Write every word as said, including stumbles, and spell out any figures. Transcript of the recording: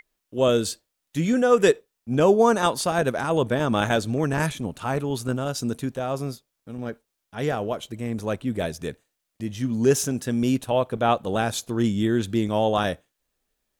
was, do you know that no one outside of Alabama has more national titles than us in the two thousands? And I'm like, oh, yeah, I watched the games like you guys did. Did you listen to me talk about the last three years being all I